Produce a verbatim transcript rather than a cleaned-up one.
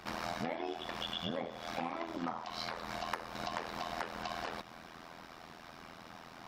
Ready, lift, and march.